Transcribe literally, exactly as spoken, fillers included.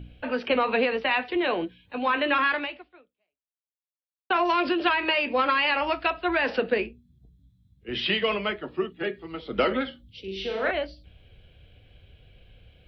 Douglas came over here this afternoon and wanted to know how to make a fruit cake. So long since I made one, I had to look up the recipe. Is she going to make a fruit cake for Mister Douglas? She sure is.